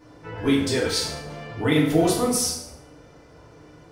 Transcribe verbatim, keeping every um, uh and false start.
We did it. Reinforcements?